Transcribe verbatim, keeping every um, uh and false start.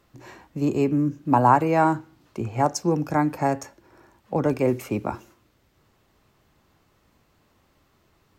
wie eben Malaria, die Herzwurmkrankheit oder Gelbfieber.